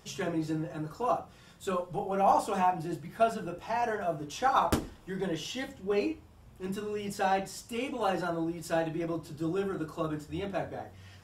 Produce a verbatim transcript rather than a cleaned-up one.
extremities in the, in the club. So, but what also happens is because of the pattern of the chop, you're going to shift weight into the lead side, stabilize on the lead side to be able to deliver the club into the impact bag.